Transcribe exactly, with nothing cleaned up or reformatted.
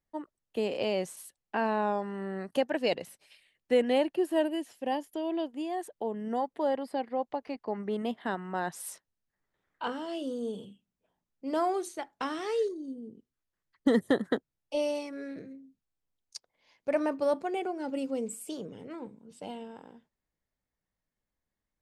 que es, am, ¿qué prefieres? ¿Tener que usar disfraz todos los días o no poder usar ropa que combine jamás? Ay, no usa, ay. Em, pero me puedo poner un abrigo encima, ¿no? O sea,